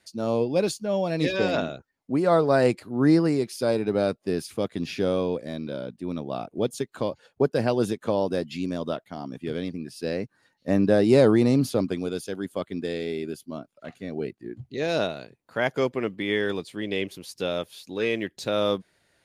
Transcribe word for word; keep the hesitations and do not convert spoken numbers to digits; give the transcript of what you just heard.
know. Let us know on anything. Yeah. We are like really excited about this fucking show and uh, doing a lot. What's it called? What the hell is it called at gmail dot com if you have anything to say? And uh, yeah, rename something with us every fucking day this month. I can't wait, dude. Yeah. Crack open a beer. Let's rename some stuff. Lay in your tub.